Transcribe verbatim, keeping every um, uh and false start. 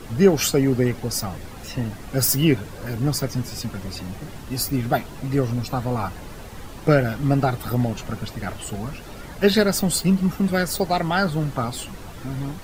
Deus saiu da equação. Sim. A seguir a mil setecentos e cinquenta e cinco, e se diz, bem, Deus não estava lá para mandar terremotos para castigar pessoas, a geração seguinte, no fundo, vai só dar mais um passo uhum.